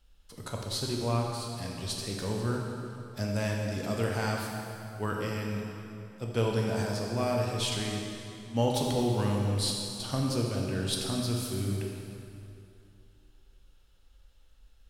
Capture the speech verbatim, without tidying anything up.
a couple city blocks and just take over. And then the other half, we're in a building that has a lot of history, multiple rooms, tons of vendors, tons of food.